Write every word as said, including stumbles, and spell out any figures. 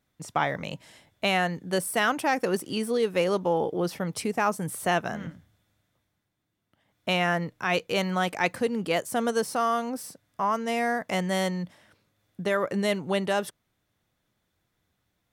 inspire me. And the soundtrack that was easily available was from two thousand seven. Mm. And I and like I couldn't get some of the songs on there, and then there and then when Dubs